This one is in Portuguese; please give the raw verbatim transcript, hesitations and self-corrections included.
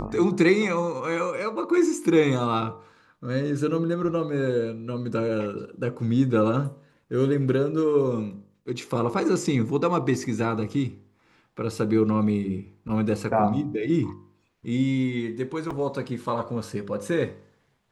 O trem é, um- é- é uma coisa estranha lá, mas eu não me lembro o nome, nome da, da comida lá. Eu lembrando, eu te falo, faz assim, vou dar uma pesquisada aqui para saber o nome, nome dessa Tá. comida aí e depois eu volto aqui falar com você, pode ser?